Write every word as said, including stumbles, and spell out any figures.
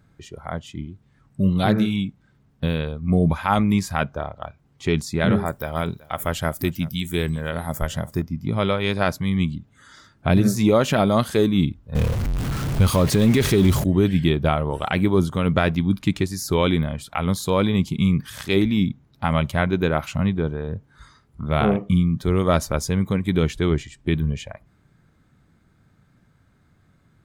یا هر چی اونقدی مبهم نیست. حداقل چلسی رو حداقل هفت هفته دیدی، ورنر رو هفت هفته دیدی، حالا یه تصمیم میگیری. ولی زیاش الان خیلی به خاطر اینکه خیلی خوبه دیگه، در واقع اگه بازیکن بدی بود که کسی سوالی نداشت. الان سوال اینه که این خیلی عملکرد درخشانی داره و این تو رو وسوسه میکنه که داشته باشیش بدون شک.